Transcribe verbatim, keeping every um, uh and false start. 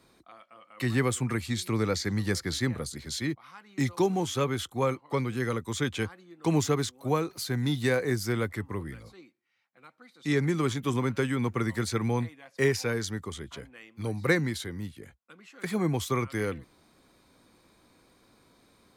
Que llevas un registro de las semillas que siembras. Dije, sí. ¿Y cómo sabes cuál, cuando llega la cosecha, cómo sabes cuál semilla es de la que provino? Y en mil novecientos noventa y uno prediqué el sermón, esa es mi cosecha. Nombré mi semilla. Déjame mostrarte algo.